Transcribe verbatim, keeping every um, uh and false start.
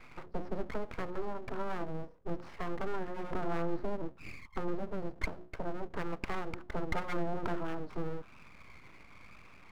ekirikuteekamu omuhanda nikishangana orurembo rwanzire omurubibi kilomita mukaaga kuruga aha rurembo rwanzire.